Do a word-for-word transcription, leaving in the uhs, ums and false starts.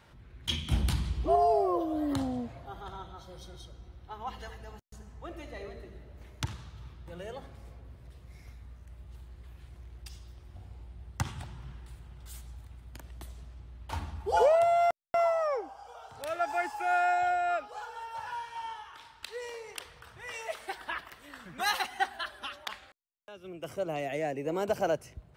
اوه شوف شوف شوف اه واحده واحده بس وانت جاي وانت جاي يلا يلا ولا فيصل لازم ندخلها يا عيال، اذا ما دخلت